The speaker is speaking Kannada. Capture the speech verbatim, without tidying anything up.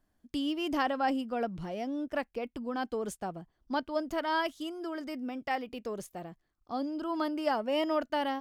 ಟಿವಿ ಧಾರಾವಾಹಿಗೊಳ ಭಯಂಕ್ರ ಕೆಟ್ ಗುಣಾ ತೋರಸ್ತಾವ ಮತ್ ಒಂಥರಾ ಹಿಂದುಳ್ದಿದ್ ಮೆಂಟಾಲಿಟಿ ತೋರಸ್ತಾರ, ಅಂದ್ರೂ ಮಂದಿ ಅವೇ ನೋಡ್ತಾರ.